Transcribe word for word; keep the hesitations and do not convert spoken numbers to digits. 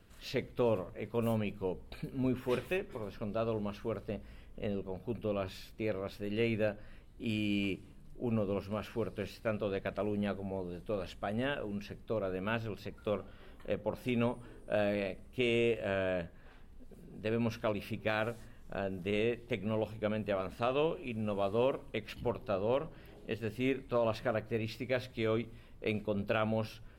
sector económico muy fuerte, por descontado el más fuerte en el conjunto de las tierras de Lleida y uno de los más fuertes tanto de Cataluña como de toda España, un sector además, el sector eh, porcino, eh, que eh, debemos calificar eh, de tecnológicamente avanzado, innovador, exportador, es decir, todas las características que hoy encontramos